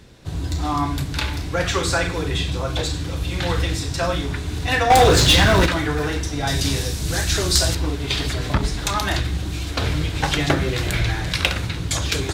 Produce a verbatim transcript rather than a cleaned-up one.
Um, retro cycle editions. I'll have just a few more things to tell you. And it all is generally going to relate to the idea that retro cycle editions are most common when you can generate an aromatic.